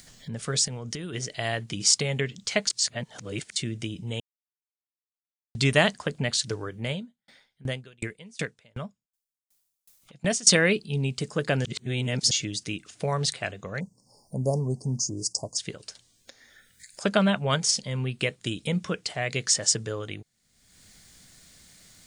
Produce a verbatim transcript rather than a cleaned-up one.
And the first thing we'll do is add the standard text and leaf to the name. To do that, click next to the word name, and then go to your Insert panel. If necessary, you need to click on the name and choose the Forms category, and then we can choose Text Field. Click on that once, and we get the Input Tag Accessibility.